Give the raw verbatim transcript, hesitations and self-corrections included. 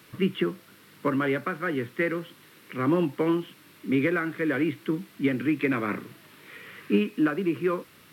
dicho por María Paz Ballesteros, Ramón Pons, Miguel Ángel Aristu y Enrique Navarro. Y la dirigió